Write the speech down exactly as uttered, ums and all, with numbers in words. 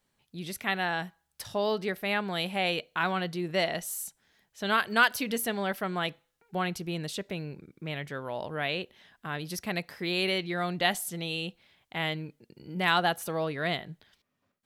you just kind of told your family, hey, I want to do this. So not not too dissimilar from like wanting to be in the shipping manager role, right? Uh, you just kind of created your own destiny, and now that's the role you're in.